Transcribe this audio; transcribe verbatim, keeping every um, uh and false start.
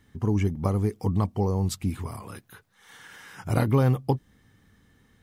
proužek barvy od napoleonských válek. Raglen od